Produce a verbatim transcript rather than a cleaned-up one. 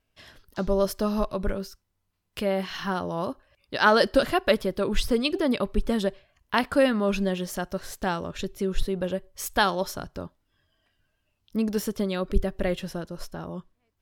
A bolo z toho obrovské halo. Ale to, chápete, to už sa nikto neopýta, že ako je možné, že sa to stalo. Všetci už sú iba, že stalo sa to. Nikto sa ťa neopýta, prečo sa to stalo.